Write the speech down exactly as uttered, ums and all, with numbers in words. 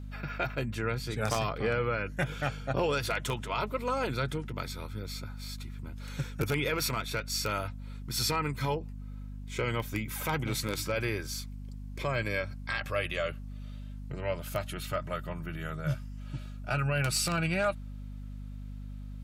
Jurassic, Jurassic Park. Park, yeah, man. Oh, yes, I talked to I've got lines. I talk to myself. Yes, uh, stupid man. But thank you ever so much. That's uh, Mister Simon Cole showing off the fabulousness that is Pioneer App Radio with a rather fatuous fat bloke on video there. Adam Rayner signing out.